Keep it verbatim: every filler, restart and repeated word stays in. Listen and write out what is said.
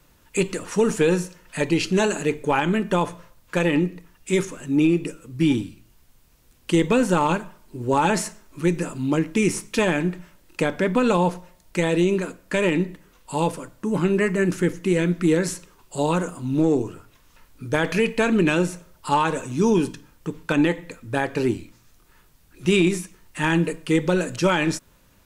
It fulfills additional requirement of current if need be. Cables are wires with multi-strand capable of carrying current of two hundred fifty amperes or more. Battery terminals are used to connect battery. These and cable joints